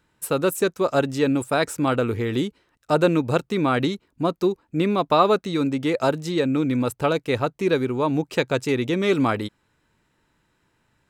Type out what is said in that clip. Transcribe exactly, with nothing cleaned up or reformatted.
ಸದಸ್ಯತ್ವ ಅರ್ಜಿಯನ್ನು ಫ್ಯಾಕ್ಸ್ ಮಾಡಲು ಹೇಳಿ, ಅದನ್ನು ಭರ್ತಿ ಮಾಡಿ ಮತ್ತು ನಿಮ್ಮ ಪಾವತಿಯೊಂದಿಗೆ ಅರ್ಜಿಯನ್ನು ನಿಮ್ಮ ಸ್ಥಳಕ್ಕೆ ಹತ್ತಿರವಿರುವ ಮುಖ್ಯ ಕಚೇರಿಗೆ ಮೇಲ್ ಮಾಡಿ.